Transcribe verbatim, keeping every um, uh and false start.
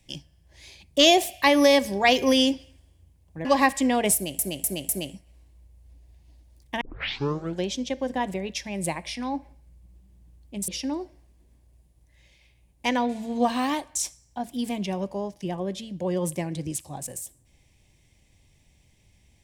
If I live rightly, you will have to notice me, me, me, me. And I relationship with God very transactional, institutional. And a lot of evangelical theology boils down to these clauses.